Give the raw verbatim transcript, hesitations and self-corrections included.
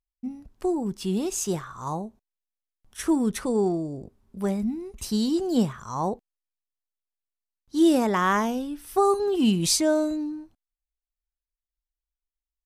不觉晓，处处闻啼鸟。夜来风雨声，